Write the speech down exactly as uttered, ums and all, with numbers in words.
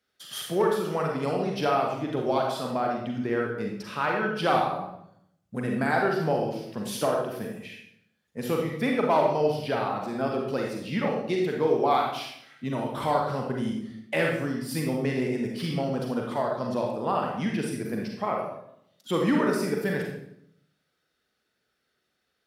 Sports is one of the only jobs you get to watch somebody do their entire job when it matters most from start to finish. And so if you think about most jobs in other places, you don't get to go watch, you know, a car company every single minute in the key moments when a car comes off the line. You just see the finished product. So if you were to see the finished